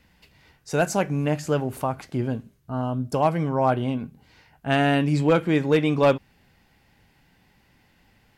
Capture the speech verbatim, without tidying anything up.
So that's like next level fucks given, um, diving right in. And he's worked with leading global